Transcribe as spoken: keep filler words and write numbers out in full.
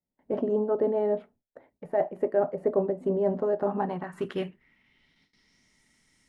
Es lindo tener esa- ese, co- ese convencimiento de todas maneras. Así que